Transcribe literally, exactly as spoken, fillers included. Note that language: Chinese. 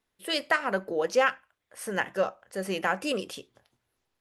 最大的国家是哪个？这是一道地理题。